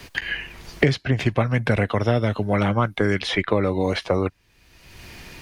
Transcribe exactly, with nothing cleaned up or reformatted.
Es principalmente recordada como la amante del psicólogo estadounidense.